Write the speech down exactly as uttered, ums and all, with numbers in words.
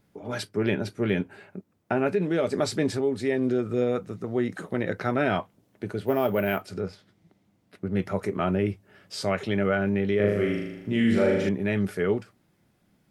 Oh, that's brilliant. That's brilliant. And I didn't realise it must have been towards the end of the, the, the week when it had come out, because when I went out to the with me pocket money, cycling around nearly every newsagent in Enfield,